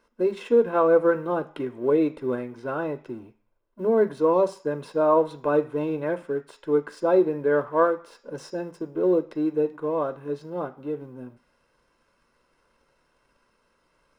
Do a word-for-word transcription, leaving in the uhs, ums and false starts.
They should, however, not give way to anxiety, nor exhaust themselves by vain efforts to excite in their hearts a sensibility that God has not given them.